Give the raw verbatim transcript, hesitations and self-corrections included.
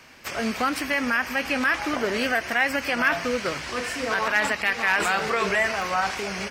Enquanto tiver mato, vai queimar tudo ali, atrás vai quemar vai. tudo. Ô, tia, atrás daquela casa. Mas o problema lá tem muito.